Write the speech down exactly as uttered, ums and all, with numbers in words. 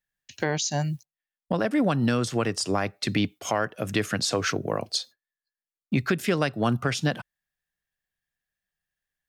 person. Well, everyone knows what it's like to be part of different social worlds. You could feel like one person at